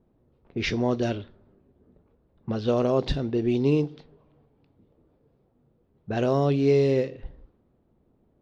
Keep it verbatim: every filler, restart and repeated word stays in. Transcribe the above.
که شما در مزارات هم ببینید، برای